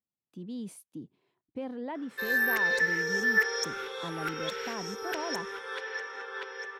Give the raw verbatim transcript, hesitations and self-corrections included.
attivisti per la difesa del diritto alla libertà di parola